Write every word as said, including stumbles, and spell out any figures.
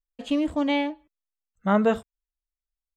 کی میخونه؟ من بخونم.